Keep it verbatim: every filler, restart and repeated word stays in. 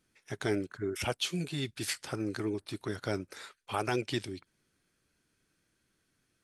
약간 그 사춘기 비슷한 그런 것도 있고 약간 반항기도 있고